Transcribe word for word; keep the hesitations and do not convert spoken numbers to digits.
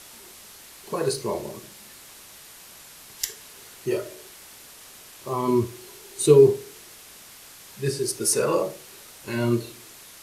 Quite a strong one. Yeah. Um, so this is the seller, and